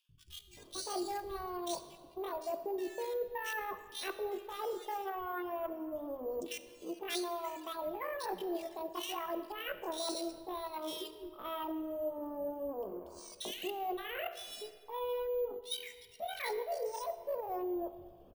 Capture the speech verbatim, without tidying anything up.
Vogliono meglio più di tempo ad un tempo diciamo bello, quindi senza pioggia, probabilmente um, piena, um, però devo dire che